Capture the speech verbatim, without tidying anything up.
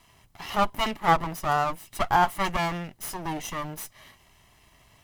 help them problem solve, to offer them solutions,